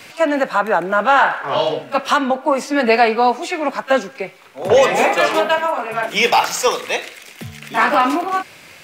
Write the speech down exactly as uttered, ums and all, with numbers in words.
했는데 밥이 왔나 봐. 어. 그러니까 밥 먹고 있으면 내가 이거 후식으로 갖다 줄게. 오, 진짜로? 이게 맛있어 근데? 나도 안 먹어.